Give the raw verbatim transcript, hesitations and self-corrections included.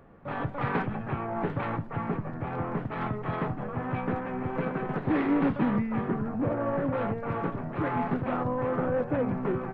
See the trees, running away, traces on their faces.